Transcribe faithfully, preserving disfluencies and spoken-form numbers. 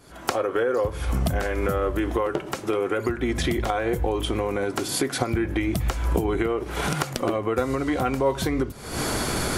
are aware of, and uh, we've got the Rebel T three i, also known as the six hundred D over here, uh, but I'm going to be unboxing the